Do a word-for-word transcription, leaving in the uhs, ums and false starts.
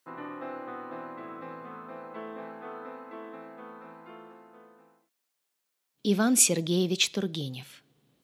Иван Сергеевич Тургенев.